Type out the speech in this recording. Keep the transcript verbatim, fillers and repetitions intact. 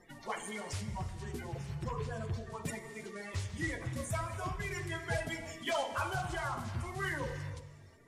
Right here on Steve Martin Radio. Protocol one take nigga man. Yeah, cause I'm Dominican baby. Yo, I love y'all. For real.